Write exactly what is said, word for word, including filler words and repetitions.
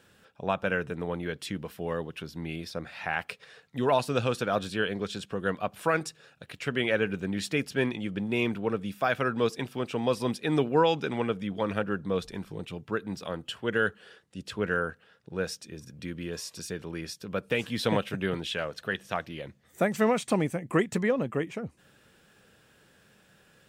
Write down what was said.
A lot better than the one you had two before, which was me, some hack. You were also the host of Al Jazeera English's program Up Front, a contributing editor to The New Statesman, and you've been named one of the five hundred most influential Muslims in the world and one of the one hundred most influential Britons on Twitter. The Twitter list is dubious, to say the least. But thank you so much for doing the show. It's great to talk to you again. Thanks very much, Tommy. Great to be on a great show.